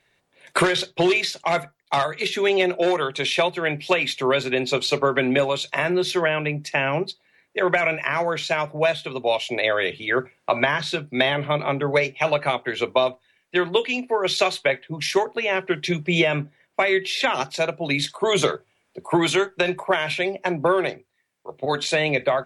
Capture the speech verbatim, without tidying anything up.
Chris, police are, are issuing an order to shelter in place to residents of suburban Millis and the surrounding towns. They're about an hour southwest of the Boston area here. A massive manhunt underway, helicopters above. They're looking for a suspect who shortly after two p.m. fired shots at a police cruiser. The cruiser then crashing and burning. Reports saying a dark